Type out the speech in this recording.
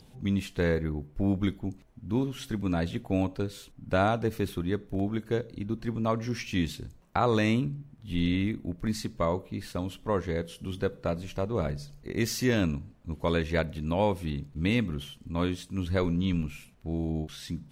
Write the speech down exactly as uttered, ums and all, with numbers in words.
Ministério Público, dos Tribunais de Contas, da Defensoria Pública e do Tribunal de Justiça, além de o principal, que são os projetos dos deputados estaduais. Esse ano, no colegiado de nove membros, nós nos reunimos por